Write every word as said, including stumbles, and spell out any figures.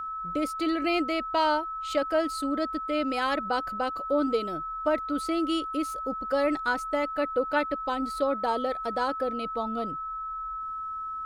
डिस्टिलरें दे भाऽ, शक्ल सूरत ते म्यार बक्ख बक्ख होंदे न, पर तुसें गी इस उपकरण आस्तै घट्टोघट्ट पंज सौ डालर अदा करने पौङन।